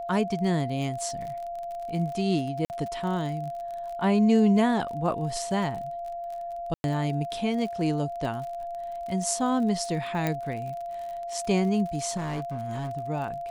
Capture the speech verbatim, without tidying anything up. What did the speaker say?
I did not answer. Indeed, at the time, I knew not what was said, but I mechanically looked up and saw Mister Hargrave standing beside me on the rug.